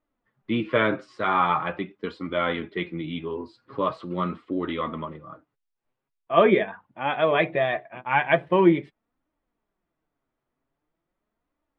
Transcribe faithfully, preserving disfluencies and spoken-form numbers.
Defense, uh, I think there's some value in taking the Eagles plus one forty on the money line. Oh, yeah. I, I like that. I, I fully